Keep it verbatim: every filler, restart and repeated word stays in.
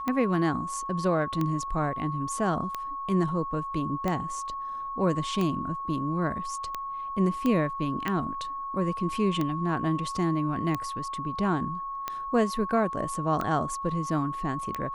Everyone else, absorbed in his part and himself, in the hope of being best, or the shame of being worst, in the fear of being out, or the confusion of not understanding what next was to be done, was regardless of all else but his own fancied reputation.